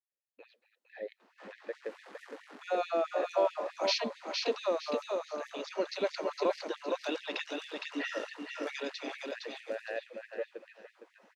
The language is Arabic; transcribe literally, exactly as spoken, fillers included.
أيوه، محتاج آه، عشان كده يعني زي ما قُلت لك أنا رافض إن أنا أرُد على النكد ال المجالات في المجالات في